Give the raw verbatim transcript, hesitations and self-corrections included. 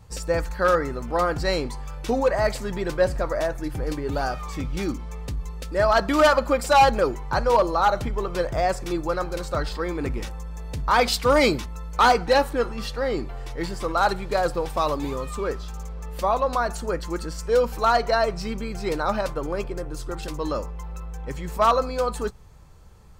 Steph Curry, LeBron James, who would actually be the best cover athlete for N B A Live to you? Now, I do have a quick side note. I know a lot of people have been asking me when I'm going to start streaming again. I stream. I definitely stream. It's just a lot of you guys don't follow me on Twitch. Follow my Twitch, which is still Fly Guy G B G, and I'll have the link in the description below. If you follow me on Twitch,